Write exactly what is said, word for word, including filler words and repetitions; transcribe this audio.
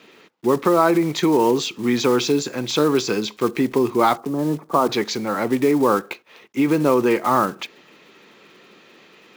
We're providing tools, resources, and services for people who have to manage projects in their everyday work, even though they aren't